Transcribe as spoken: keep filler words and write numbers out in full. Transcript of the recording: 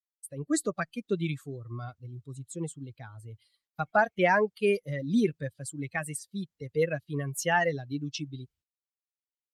In questo pacchetto di riforma dell'imposizione sulle case fa parte anche eh, l'I R P E F sulle case sfitte per finanziare la deducibilità